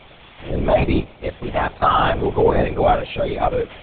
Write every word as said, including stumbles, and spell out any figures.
And maybe if we have time, we'll go ahead and go out and show you how to